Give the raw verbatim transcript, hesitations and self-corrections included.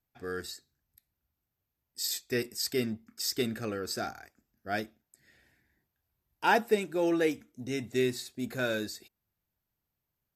st- skin skin color aside, right? I think Gold Lake did this because